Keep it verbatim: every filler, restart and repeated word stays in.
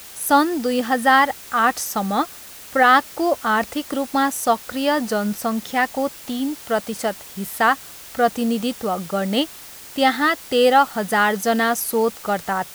सन् दुई हजार आठसम्म प्रागको आर्थिक रूपमा सक्रिय जनसङ्ख्याको तिन प्रतिशत हिस्सा प्रतिनिधित्व गर्ने त्यहाँ तेह्र हजारजना शोधकर्ता